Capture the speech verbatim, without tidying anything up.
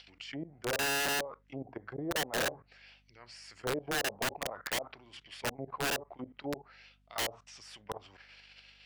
случай да интегрираме да, свежа работна ръка, трудоспособни хора, които а, с образование